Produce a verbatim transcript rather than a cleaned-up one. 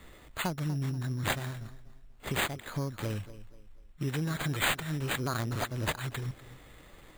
Pardon me, mademoiselle, he said coldly. You do not understand these lines as well as I do.